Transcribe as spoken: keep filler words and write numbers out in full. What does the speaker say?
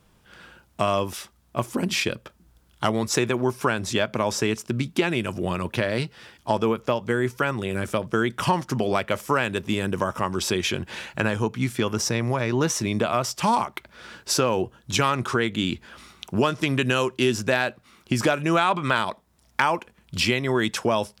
of a friendship. I won't say that we're friends yet, but I'll say it's the beginning of one, okay? Although it felt very friendly and I felt very comfortable like a friend at the end of our conversation. And I hope you feel the same way listening to us talk. So, John Craigie, one thing to note is that he's got a new album out, out January twelfth,